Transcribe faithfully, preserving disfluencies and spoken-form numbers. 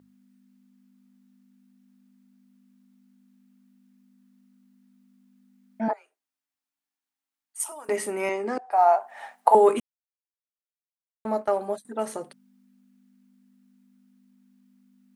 はい。そうですね、なんか、こう、いまた面白さと